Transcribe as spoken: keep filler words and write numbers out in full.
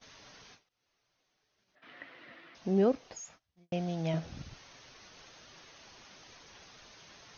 Мертв для меня.